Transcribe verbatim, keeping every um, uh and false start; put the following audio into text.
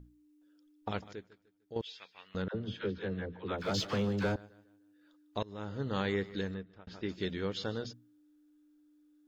Artık o sapanların sözlerine kulak asmayın da Allah'ın ayetlerini tasdik ediyorsanız